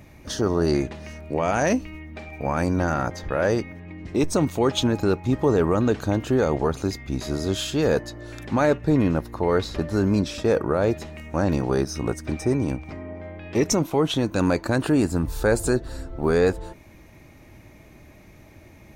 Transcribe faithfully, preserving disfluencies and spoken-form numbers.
Actually, why? Why not, right? It's unfortunate that the people that run the country are worthless pieces of shit. My opinion, of course. It doesn't mean shit, right? Well, anyways, so let's continue. It's unfortunate that my country is infested with